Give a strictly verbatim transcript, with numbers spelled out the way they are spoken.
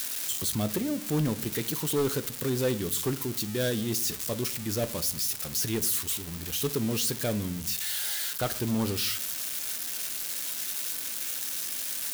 Посмотрел, понял, при каких условиях это произойдет, сколько у тебя есть подушки безопасности, там, средств, условно говоря, что ты можешь сэкономить, как ты можешь